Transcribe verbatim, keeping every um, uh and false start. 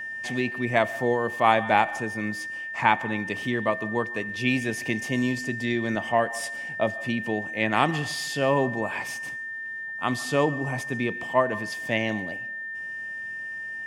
Next week, we have four or five baptisms happening to hear about the work that Jesus continues to do in the hearts of people. And I'm just so blessed. I'm so blessed to be a part of his family.